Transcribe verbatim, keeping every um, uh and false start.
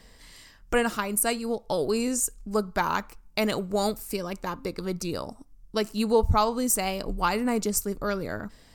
But in hindsight, you will always look back and it won't feel like that big of a deal. Like, you will probably say, why didn't I just leave earlier?